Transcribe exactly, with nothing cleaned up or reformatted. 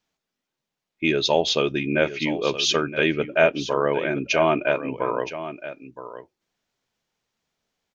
He is also the nephew also of Sir David Attenborough and John Attenborough.